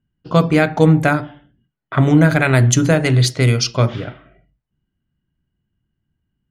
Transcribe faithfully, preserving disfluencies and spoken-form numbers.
L'osciloscòpia compta amb una gran ajuda de l'estereoscòpia.